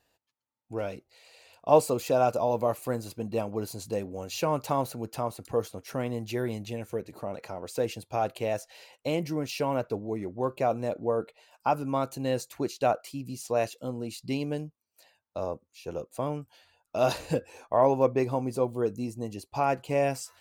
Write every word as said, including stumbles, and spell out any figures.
Right. Also, shout out to all of our friends that's been down with us since day one. Sean Thompson with Thompson Personal Training, Jerry and Jennifer at the Chronic Conversations podcast, Andrew and Sean at the Warrior Workout Network, Ivan Montanez, twitch.tv slash Unleashed Demon. Uh, shut up, phone. Uh, are all of our big homies over at These Ninjas Podcasts.